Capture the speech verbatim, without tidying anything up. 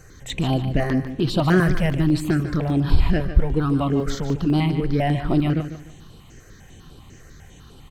kertben, és a Várkertben is számtalan program valósult meg, ugye a nyara